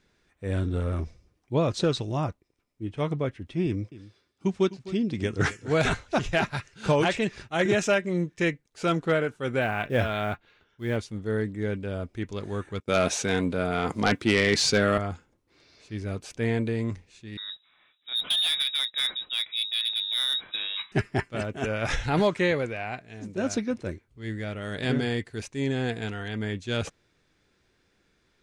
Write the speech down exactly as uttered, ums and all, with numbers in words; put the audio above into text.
And, uh, well, it says a lot. You talk about your team. Who put the team together? Well, yeah. Coach? I, can, I guess I can take some credit for that. Yeah. Uh, we have some very good uh, people that work with us. And uh, my P A, Sarah, she's outstanding. She... but uh, I'm okay with that. And that's uh, a good thing. We've got our M A, Christina, and our M A, Justin.